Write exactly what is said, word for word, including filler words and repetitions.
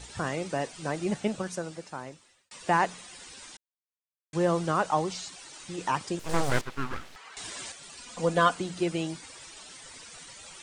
time, but ninety-nine percent of the time, that will not always be acting, will not be giving